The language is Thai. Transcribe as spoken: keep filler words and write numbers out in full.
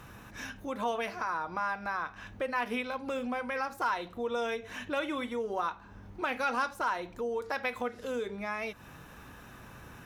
กูโทรไปหามันอ่ะเป็นอาทิตย์แล้วมึงไม่ไม่รับสายกูเลยแล้วอยู่ๆอ่ะมันก็รับสายกูแต่เป็นคนอื่นไง